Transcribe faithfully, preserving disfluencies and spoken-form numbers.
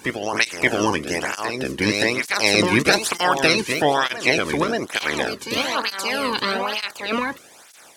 People want to people want to get out and do things, and you've got some more dates for Jake's Women coming up. Yeah, we do. Uh, we have three more